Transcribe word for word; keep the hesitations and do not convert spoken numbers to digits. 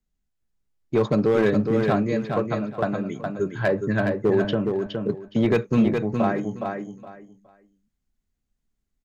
有很多人经常念错他们团的名字，还经常纠正，第一个字母不发音。